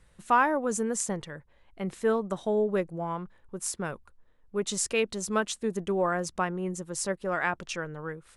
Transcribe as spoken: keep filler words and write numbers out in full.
Fire was in the center and filled the whole wigwam with smoke, which escaped as much through the door as by means of a circular aperture in the roof.